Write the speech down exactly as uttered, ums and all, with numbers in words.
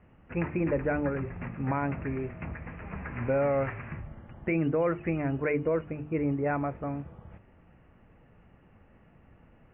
You can see in the jungle is monkeys, bears, pink dolphin and gray dolphin here in the Amazon.